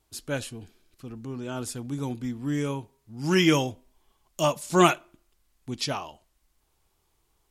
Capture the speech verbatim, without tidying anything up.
special for the Brutally Honest, and we're going to be real, real up front with y'all.